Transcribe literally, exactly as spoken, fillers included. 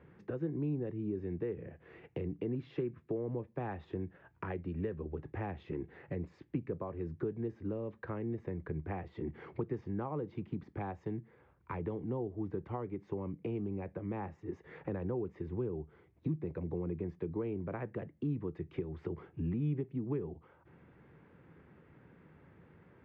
doesn't mean that he isn't there. In any shape, form, or fashion, I deliver with passion and speak about his goodness, love, kindness, and compassion. With this knowledge he keeps passing, I don't know who's the target, so I'm aiming at the masses, and I know it's his will. You think I'm going against the grain, but I've got evil to kill, so leave if you will.